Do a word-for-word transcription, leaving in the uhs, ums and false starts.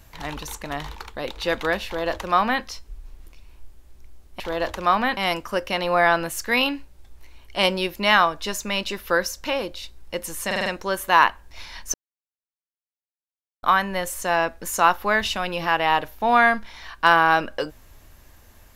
I'm just gonna write gibberish right at the moment. Right at the moment, and click anywhere on the screen. And you've now just made your first page. It's as simple as that. So on this uh, software showing you how to add a form, um,